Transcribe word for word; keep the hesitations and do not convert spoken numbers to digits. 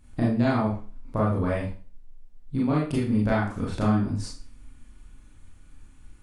And now, by the way, you might give me back those diamonds.